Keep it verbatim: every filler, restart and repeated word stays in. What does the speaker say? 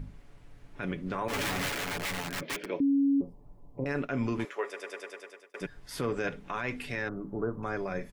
I'm acknowledging how difficult, and I'm moving towards it so that I can live my life